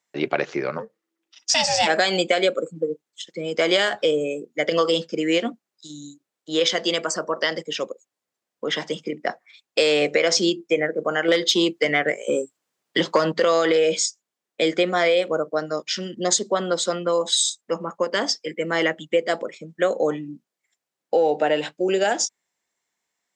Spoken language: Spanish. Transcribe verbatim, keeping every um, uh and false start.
y parecido, ¿no? Sí, sí, sí. Acá en Italia, por ejemplo, yo estoy en Italia, eh, la tengo que inscribir y, y ella tiene pasaporte antes que yo, por ejemplo, porque ya está inscripta. Eh, pero sí, tener que ponerle el chip, tener eh, los controles, el tema de, bueno, cuando, yo no sé cuándo son dos, dos mascotas, el tema de la pipeta, por ejemplo, o, el, o para las pulgas,